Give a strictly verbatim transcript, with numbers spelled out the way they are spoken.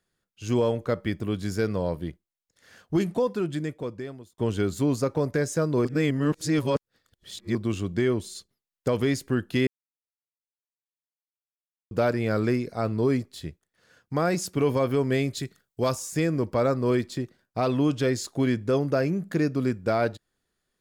João capítulo dezenove. O encontro de Nicodemos com Jesus acontece à noite dos judeus, talvez porque darem a lei à noite, mas provavelmente o aceno para a noite alude à escuridão da incredulidade